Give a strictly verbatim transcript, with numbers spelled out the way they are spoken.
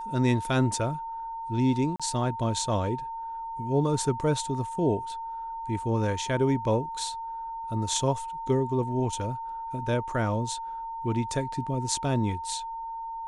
and the Infanta, leading side by side, were almost abreast of the fort before their shadowy bulks and the soft gurgle of water at their prows were detected by the Spaniards,